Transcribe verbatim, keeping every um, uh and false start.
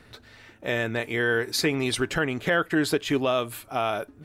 and that you're seeing these returning characters that you love. Uh,